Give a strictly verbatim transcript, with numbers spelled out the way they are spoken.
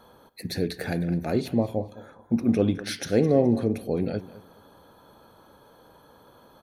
enthält keinen Weichmacher und unterliegt strengeren Kontrollen als